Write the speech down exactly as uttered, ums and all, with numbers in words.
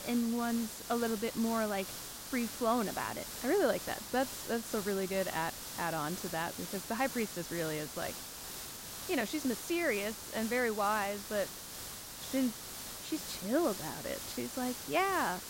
and one's a little bit more like free-flown about it. I really like that. That's that's a really good add, add-on to that, because the High Priestess really is like, you know, she's mysterious and very wise, but she's, she's chill about it. She's like, yeah,